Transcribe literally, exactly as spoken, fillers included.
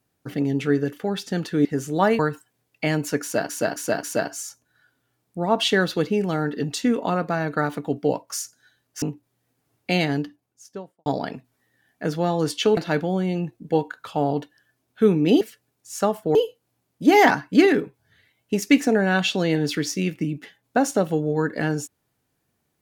surfing injury that forced him to his life worth and success. success. Rob shares what he learned in two autobiographical books, and Still Falling, as well as children's anti-bullying book called Who, Me? Self-Worth? Yeah, you! He speaks internationally and has received the Best of Award as